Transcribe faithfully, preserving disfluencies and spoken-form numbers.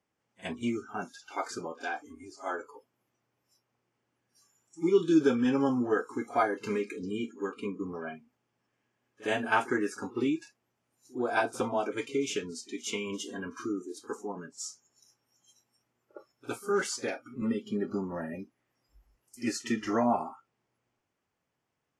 And Hugh Hunt talks about that in his article. We'll do the minimum work required to make a neat working boomerang. Then, after it is complete, we'll add some modifications to change and improve its performance. The first step in making the boomerang is to draw